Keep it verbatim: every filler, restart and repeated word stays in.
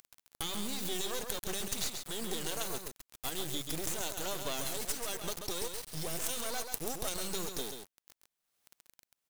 आम्ही वेळेवर कपड्यांची शिपमेंट देणार आहोत आणि विक्रीचा आकडा वाढायची वाट बघतोय याचा मला खूप आनंद होतोय.